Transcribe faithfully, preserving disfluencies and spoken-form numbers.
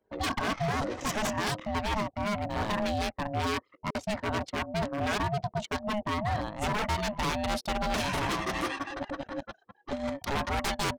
ऐसे खबर छापने हमारा भी तो कुछ हक बनता है ना।